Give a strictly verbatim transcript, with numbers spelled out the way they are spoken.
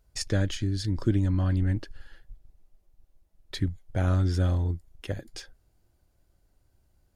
statues, including a monument to Bazalgette.